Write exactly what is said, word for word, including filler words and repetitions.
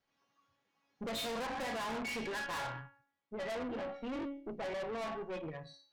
Deixeu refredar un xic la carn, llaveu-hi el fil i talleu-lo a rodelles.